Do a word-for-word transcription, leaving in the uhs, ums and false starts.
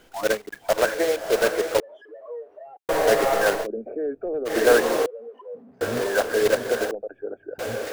poder ingresar la gente, no hay que, no hay que tener alcohol en gel, todo lo que ya venimos de la Federación de Comercio de la Ciudad.